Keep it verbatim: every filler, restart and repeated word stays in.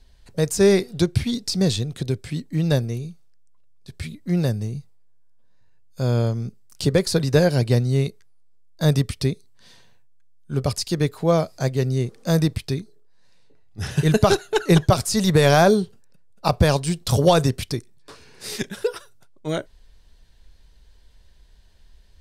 Mais tu sais, depuis, t'imagines que depuis une année, depuis une année, euh, Québec solidaire a gagné un député, le Parti québécois a gagné un député, et le, par et le Parti libéral a perdu trois députés. Ouais.